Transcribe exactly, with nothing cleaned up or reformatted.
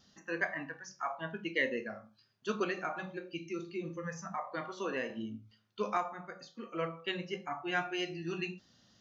इस तरह का इंटरफेस आपको यहाँ पर दिखाई देगा। जो कॉलेज आपने फिलअप की थी उसकी इंफॉर्मेशन आपको यहाँ पर शो हो जाएगी। तो आप यहाँ पर स्कूल अलॉट के नीचे आपको यहाँ पे जो लिंक